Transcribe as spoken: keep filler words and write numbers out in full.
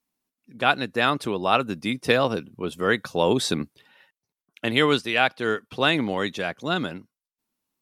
gotten it down to a lot of the detail that was very close. And and here was the actor playing Maury, Jack Lemmon,